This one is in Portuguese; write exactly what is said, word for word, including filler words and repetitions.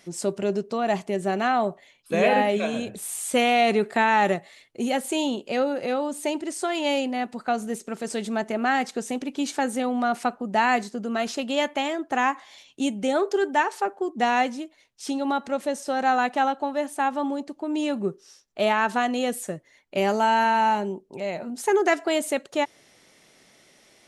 Eu sou produtora artesanal, e Sério, aí, cara? sério, cara. E assim, eu, eu sempre sonhei, né, por causa desse professor de matemática, eu sempre quis fazer uma faculdade e tudo mais. Cheguei até a entrar, e dentro da faculdade tinha uma professora lá que ela conversava muito comigo, é a Vanessa. Ela, é, você não deve conhecer porque